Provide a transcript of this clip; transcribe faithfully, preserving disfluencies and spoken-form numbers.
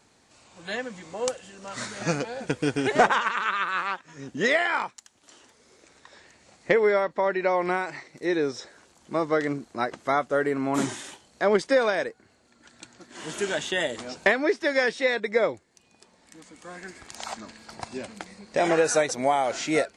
Well, damn, if you mullet, it might not be that bad. Yeah! Here we are, partied all night. It is motherfucking like five thirty in the morning. And we're still at it. We still got shad. Yeah. And we still got shad to go. You want some crackers? No. Yeah. Tell me this ain't some wild shit.